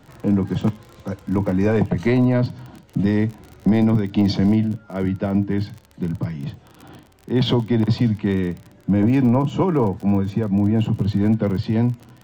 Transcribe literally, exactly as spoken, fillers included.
en lo que son localidades pequeñas de menos de quince mil habitantes del país. Eso quiere decir que MEVIR no solo, como decía muy bien su presidente recién,